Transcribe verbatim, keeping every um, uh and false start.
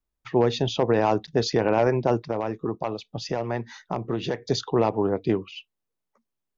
influeixen sobre altres i agraden del treball grupal, especialment en projectes col·laboratius.